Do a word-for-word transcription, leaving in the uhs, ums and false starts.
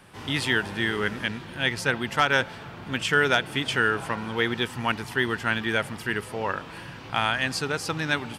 easier to do. And, and like I said, we try to mature that feature from the way we did from one to three. We're trying to do that from three to four. Uh, and so that's something that